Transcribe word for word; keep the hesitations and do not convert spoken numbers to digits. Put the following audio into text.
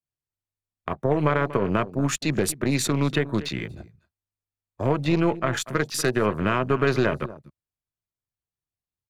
A polmaratón na púšti bez prísunu tekutín. Hodinu a štvrť sedel v nádobe s ľadom.